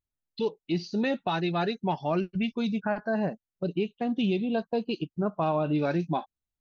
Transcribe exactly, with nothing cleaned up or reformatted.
तो इसमें पारिवारिक माहौल भी कोई दिखाता है। और एक टाइम तो ये भी लगता है कि इतना पारिवारिक माहौल